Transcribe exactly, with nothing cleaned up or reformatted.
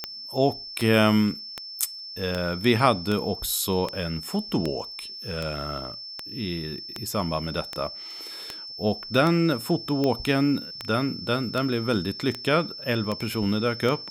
Och eh, eh, vi hade också en fotowalk eh, i, i samband med detta. Och den fotowalken, den, den, den blev väldigt lyckad. elva personer dök upp